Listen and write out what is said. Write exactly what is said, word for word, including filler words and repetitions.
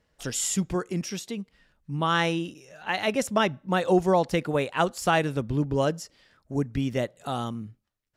are super interesting. My, I, I guess my my overall takeaway outside of the Blue Bloods would be that um,